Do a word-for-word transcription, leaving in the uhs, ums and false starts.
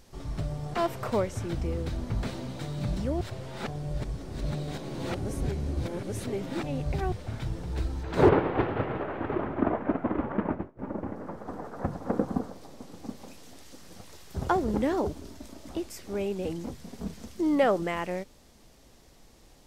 Of course you do. You're listening, listening, hey, Arrow. Oh no, it's raining. No matter.